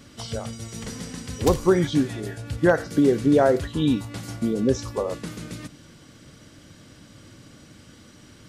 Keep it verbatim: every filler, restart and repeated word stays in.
So, what brings you here? You have to be a V I P to be in this club.